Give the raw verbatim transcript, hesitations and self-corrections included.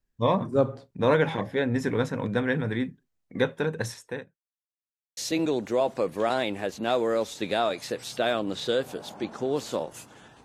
اه. بالظبط. ده راجل حرفيا نزل مثلا قدام ريال مدريد، جاب ثلاث اسيستات. Single drop of rain has nowhere else to go except stay on the surface because of